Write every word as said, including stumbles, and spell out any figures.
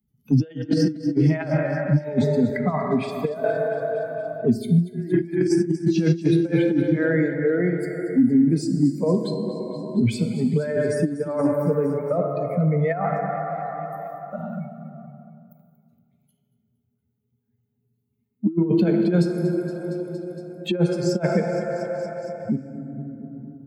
As I can see, we have managed to accomplish that. It's really good to see each of you, especially Gary and Mary. We've been missing you folks. We're certainly glad to see y'all filling up to coming out. We will take just, just a second